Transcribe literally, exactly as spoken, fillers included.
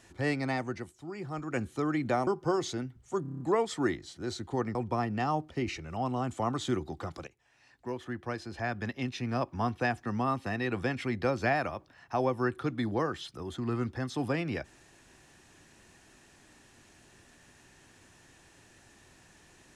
paying an average of three hundred thirty dollars per person for groceries. This according to by Now Patient, an online pharmaceutical company. Grocery prices have been inching up month after month, and it eventually does add up. However, it could be worse. Those who live in Pennsylvania